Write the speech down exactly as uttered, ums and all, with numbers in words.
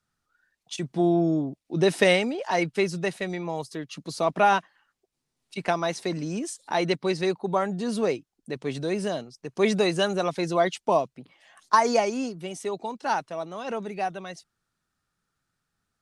tipo, o D F M, aí fez o D F M Monster, tipo, só pra ficar mais feliz, aí depois veio com o Born This Way, depois de dois anos. Depois de dois anos, ela fez o Art Pop. Aí, aí, venceu o contrato, ela não era obrigada mais